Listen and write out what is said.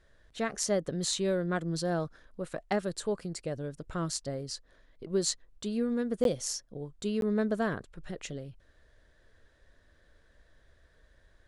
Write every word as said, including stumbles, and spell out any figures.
Jacques said that Monsieur and Mademoiselle were forever talking together of the past days. It was, "Do you remember this?" or "Do you remember that?" perpetually.